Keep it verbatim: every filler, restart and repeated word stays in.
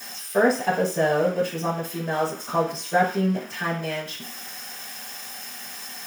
first episode, which was on the females, it's called Disrupting Time Management.